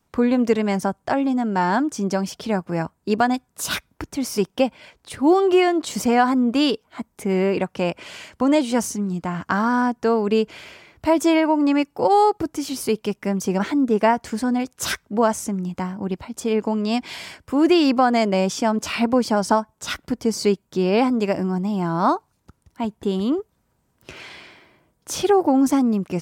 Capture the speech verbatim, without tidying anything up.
볼륨 들으면서 떨리는 마음 진정시키려고요. 이번에 착 붙을 수 있게 좋은 기운 주세요 한디 하트 이렇게 보내주셨습니다. 아, 또 우리 팔칠일공님이 꼭 붙으실 수 있게끔 지금 한디가 두 손을 착 모았습니다. 우리 팔칠일공님 부디 이번에 내 시험 잘 보셔서 착 붙을 수 있길 한디가 응원해요. 화이팅! 칠오공사님께서